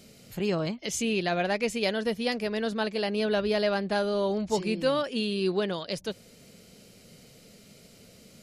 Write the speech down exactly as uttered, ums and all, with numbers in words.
Frío, ¿eh? Sí, la verdad que sí. Ya nos decían que menos mal que la niebla había levantado un poquito sí. Y bueno, esto...